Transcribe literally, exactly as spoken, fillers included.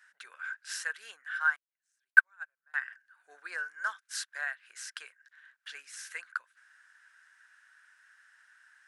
Your serene highness require a man who will not spare his skin. Please think of